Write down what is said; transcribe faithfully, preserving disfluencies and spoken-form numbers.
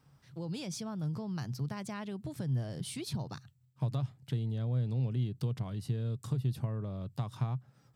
我们也希望能够满足大家这个部分的需求吧。好的，这一年我也努努力多找一些科学圈的大咖，